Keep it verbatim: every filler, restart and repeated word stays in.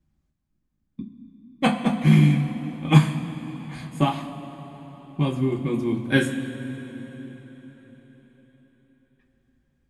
صح. مظبوط مظبوط. اسأل.